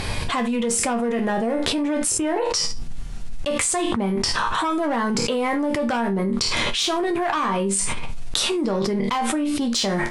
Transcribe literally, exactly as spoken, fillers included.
Have you discovered another kindred spirit? Excitement hung around Anne like a garment, shone in her eyes, kindled in every feature.